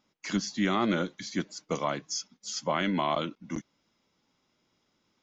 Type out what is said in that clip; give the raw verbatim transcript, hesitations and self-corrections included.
Christiane ist jetzt bereits zweimal durch